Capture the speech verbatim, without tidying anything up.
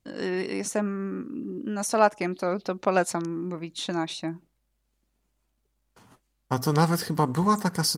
jestem nastolatkiem, to, to polecam mówić trzynaście. A to nawet chyba była taka